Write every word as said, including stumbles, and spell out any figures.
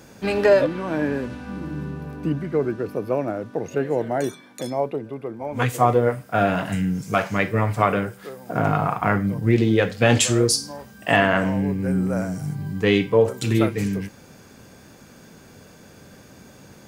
Tipico di questa zona, il prosecco ormai è noto in tutto il mondo. My father uh, and like my grandfather uh, are really adventurous, and they both live in